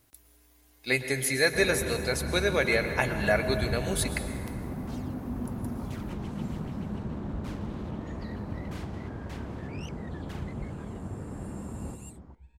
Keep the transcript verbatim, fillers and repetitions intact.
La intensidad de las notas puede variar a lo largo de una música.